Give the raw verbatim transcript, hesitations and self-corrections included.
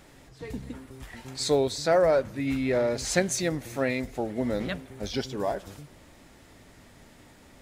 So, Sarah, the uh, Sensium frame for women yep. has just arrived.